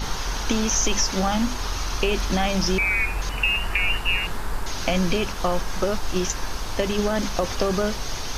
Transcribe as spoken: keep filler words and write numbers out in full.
T six one eight nine zero and date of birth is thirty-first October